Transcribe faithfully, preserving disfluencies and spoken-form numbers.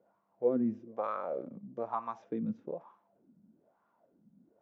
What is bah- Bahamas famous for?